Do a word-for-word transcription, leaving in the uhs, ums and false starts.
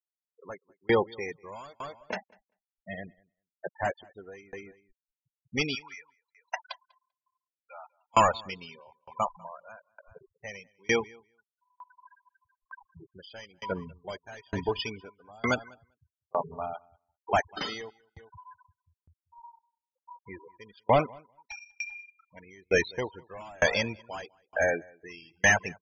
like wheelchair drive and attach it to these, these mini wheels. Morris Mini or something like that. ten inch wheel. Machining some location bushings at the moment from uh, black steel. Here's the finished one. I'm going to use these filter dryer end plate as the mounting